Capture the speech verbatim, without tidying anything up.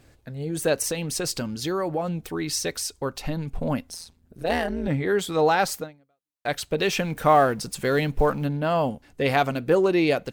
and you use that same system, zero, one, three, six, or ten points. Then, here's the last thing about expedition cards. It's very important to know. They have an ability at the